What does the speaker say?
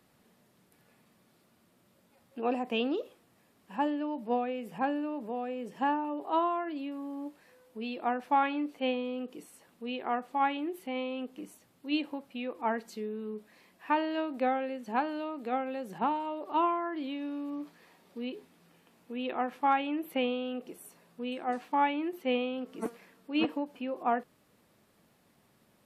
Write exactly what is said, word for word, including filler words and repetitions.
نقولها تاني. Hello boys, hello boys, how are you? We are fine, thanks. We are fine, thanks. We hope you are too. Hello girls, hello girls, how are you? We we are fine, thanks. We are fine, thanks. We hope you are